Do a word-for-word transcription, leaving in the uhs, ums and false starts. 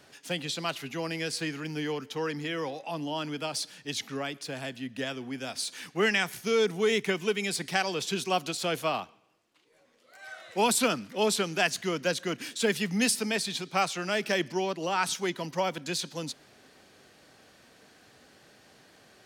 Thank you so much for joining us either in the auditorium here or online with us. It's great to have you gather with us. We're in our third week of Living as a Catalyst. Who's loved it so far? Awesome, awesome. That's good, that's good. So if you've missed the message that Pastor Enrique brought last week on private disciplines,